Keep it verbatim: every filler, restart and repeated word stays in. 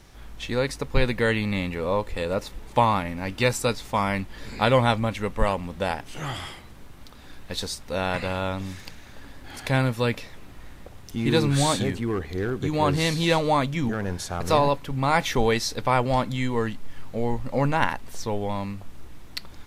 She likes to play the guardian angel. Okay, that's fine. I guess that's fine. I don't have much of a problem with that. It's just that um, it's kind of like you he doesn't want you. You were here. You want him. He don't want you. You're an insomniac. It's all up to my choice if I want you or or or not. So um.